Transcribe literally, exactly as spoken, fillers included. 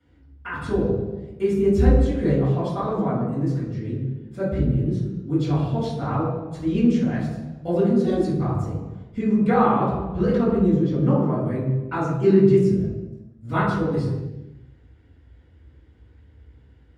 at all. It's the attempt to create a hostile environment in this country for opinions which are hostile to the interest of the Conservative Party, who regard political opinions which are not right-wing as illegitimate. That's what this is.